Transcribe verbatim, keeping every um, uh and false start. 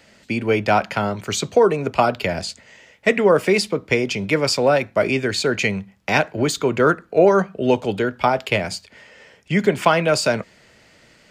speedway dot com for supporting the podcast. Head to our Facebook page and give us a like by either searching at Wisco Dirt or Local Dirt Podcast. You can find us on